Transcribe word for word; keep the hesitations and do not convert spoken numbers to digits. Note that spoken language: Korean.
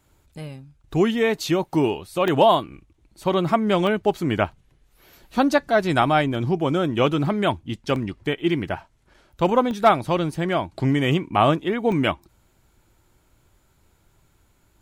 네. 도의회 지역구 삼십일, 삼십일 명을 뽑습니다. 현재까지 남아있는 후보는 팔십일 명, 이 점 육 대 일입니다. 더불어민주당 삼십삼 명, 국민의힘 사십칠 명.